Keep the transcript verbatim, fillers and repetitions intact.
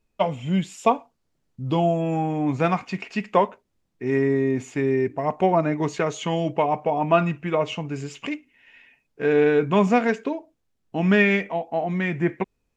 as vu ça dans un article TikTok et c'est par rapport à négociation ou par rapport à manipulation des esprits. Euh, dans un resto, on met, on, on met des plats.